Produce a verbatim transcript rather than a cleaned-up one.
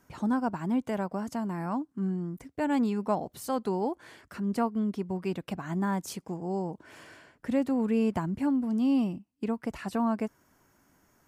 변화가 많을 때라고 하잖아요. 음, 특별한 이유가 없어도 감정 기복이 이렇게 많아지고 그래도 우리 남편분이 이렇게 다정하게